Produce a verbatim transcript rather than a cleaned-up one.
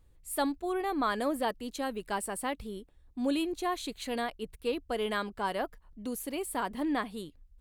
संपूर्ण मानवजातीच्या विकासासाठी मुलींच्या शिक्षणाइतके परिणामकारक दुसरे साधन नाही.